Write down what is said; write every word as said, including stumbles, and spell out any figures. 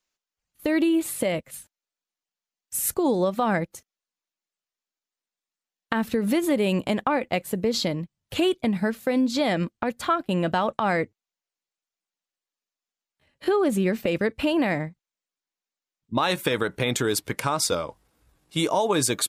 thirty-six. School of Art. After visiting an art exhibition, Kate and her friend Jim are talking about art. Who is your favorite painter? My favorite painter is Picasso. He always expresses